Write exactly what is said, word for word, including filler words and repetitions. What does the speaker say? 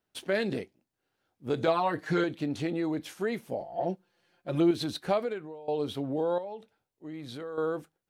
spending. The dollar could continue its free fall and lose its coveted role as the world reserve